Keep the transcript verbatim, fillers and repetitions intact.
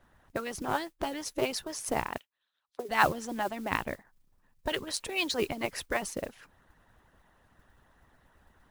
It was not that his face was sad, for that was another matter, but it was strangely inexpressive.